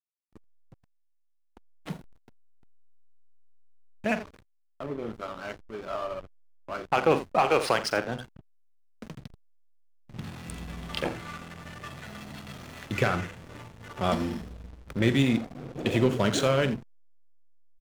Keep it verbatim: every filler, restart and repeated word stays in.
Yeah. I would go down actually. Uh, like I'll go. I'll go flank side then. Okay. You can. Um, maybe if you go flank side,